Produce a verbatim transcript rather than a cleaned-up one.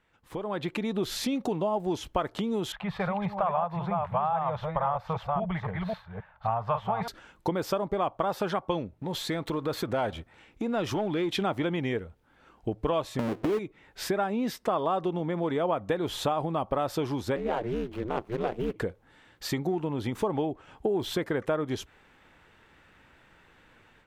Foram adquiridos cinco novos parquinhos que serão instalados em várias praças públicas. As ações começaram pela Praça Japão, no centro da cidade, e na João Leite, na Vila Mineira. O próximo play será instalado no Memorial Adélio Sarro, na Praça José Yaride, na Vila Rica, segundo nos informou o secretário de